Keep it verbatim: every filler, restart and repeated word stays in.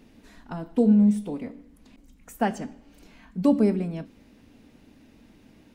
э, томную историю. Кстати, до появления